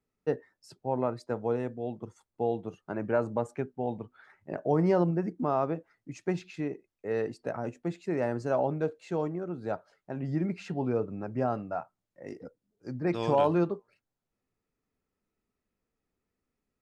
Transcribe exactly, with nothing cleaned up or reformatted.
sporlar işte voleyboldur, futboldur, hani biraz basketboldur. Yani oynayalım dedik mi abi? üç beş kişi e, işte üç beş kişi yani mesela on dört kişi oynuyoruz ya. Yani yirmi kişi buluyordum da bir anda. E, direkt Doğru. çoğalıyorduk.